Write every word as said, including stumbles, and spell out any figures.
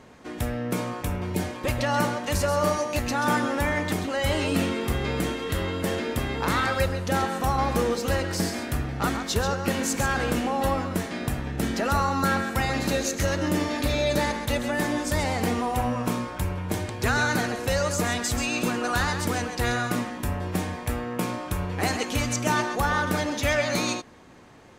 Picked up this old guitar and learned to play. I ripped off all those licks of Chuck and Scotty Moore, till all my friends just couldn't hear that difference anymore. Don and Phil sang sweet when the lights went down, and the kids got wild when Jerry Lee